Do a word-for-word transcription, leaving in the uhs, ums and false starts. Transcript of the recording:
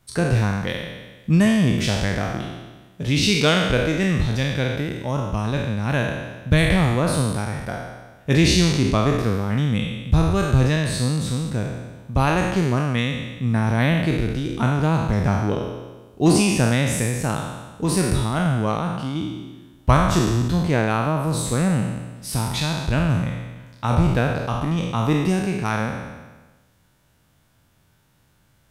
उसका ध्यान गए, नई इच्छा पैदा हुई। ऋषिगण प्रतिदिन भजन करते और बालक नारद बैठा हुआ सुनता रहता। ऋषियों की पवित्र वाणी में भगवत भजन सुन सुनकर बालक के मन में नारायण के प्रति अनुराग पैदा हुआ। उसी समय सहसा उसे भान हुआ कि पंचभूतों के अलावा वो स्वयं साक्षात ब्रह्म है। अभी तक अपनी अविद्या के कारण